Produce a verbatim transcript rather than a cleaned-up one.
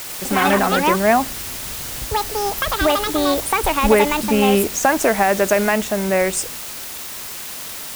It's mounted on the DIN rail. With the sensor heads, With as I mentioned, the sensor heads, as I mentioned, there's